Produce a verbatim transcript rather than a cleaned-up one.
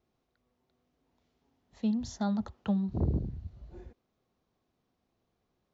фильм санктум